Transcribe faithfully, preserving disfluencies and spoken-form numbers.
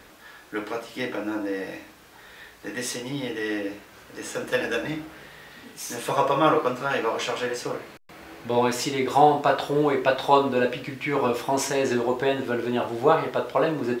le pratiquer pendant des, des décennies et des, des centaines d'années ne fera pas mal, au contraire, il va recharger les sols. Bon, et si les grands patrons et patronnes de l'apiculture française et européenne veulent venir vous voir, il n'y a pas de problème, vous êtes